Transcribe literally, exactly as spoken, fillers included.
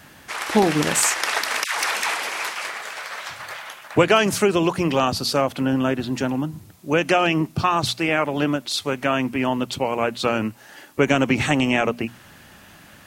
Paulus. We're going through the looking glass this afternoon, ladies and gentlemen. We're going past the outer limits. We're going beyond the twilight zone. We're going to be hanging out at the